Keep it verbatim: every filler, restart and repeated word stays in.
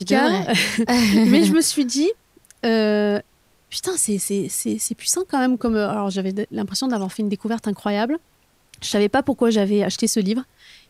cas. Mais je me suis dit, euh, putain, c'est, c'est, c'est, c'est puissant quand même. Comme, alors, j'avais l'impression d'avoir fait une découverte incroyable. Je ne savais pas pourquoi j'avais acheté ce livre.